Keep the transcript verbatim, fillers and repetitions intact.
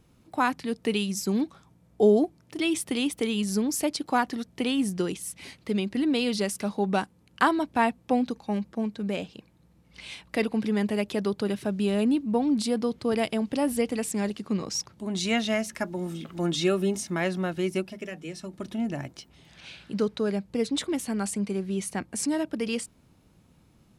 quatro três um ou três três três um, sete quatro três dois. Também pelo e-mail jessica arroba amapar ponto com ponto b r. Quero cumprimentar aqui a doutora Fabiane. Bom dia, doutora. É um prazer ter a senhora aqui conosco. Bom dia, Jéssica. Bom, bom dia, ouvintes. Mais uma vez, eu que agradeço a oportunidade. E, doutora, para a gente começar a nossa entrevista, a senhora poderia